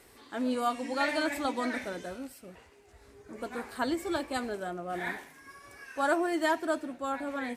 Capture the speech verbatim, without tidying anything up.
আমি ওকে বোকাল গেলে চুলা বন্ধ করে দেয় বুঝছো ওকে তো খালি চুলা কেমনে জানো বানায় পরে হয়ে যায় এত রাত্র পরোটা বানাই